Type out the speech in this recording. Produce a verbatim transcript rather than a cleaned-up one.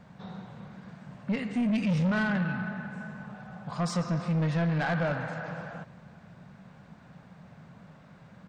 يأتي بإجمال، وخاصة في مجال العدد.